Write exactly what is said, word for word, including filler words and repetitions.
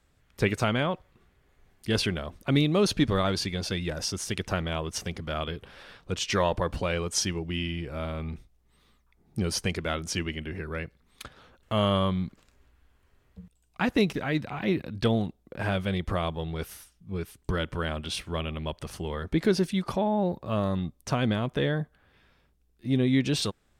Take a time out? Yes or no? I mean, most people are obviously going to say yes. Let's take a time out. Let's think about it. Let's draw up our play. Let's see what we, um, you know, let's think about it and see what we can do here, right? Um, I think I I don't have any problem with with Brett Brown just running them up the floor, because if you call um, time out there, you know, you're just